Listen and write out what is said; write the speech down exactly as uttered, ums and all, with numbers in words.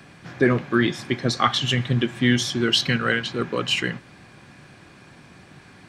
they don't breathe because oxygen can diffuse through their skin right into their bloodstream.